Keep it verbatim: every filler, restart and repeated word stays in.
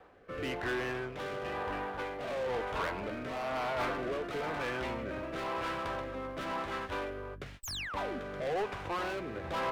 Be grin. Oh, friend of mine, welcome in. Old friend.